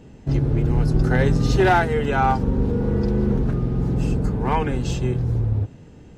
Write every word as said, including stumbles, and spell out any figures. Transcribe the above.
People be doing some crazy shit out here, y'all. Corona and shit.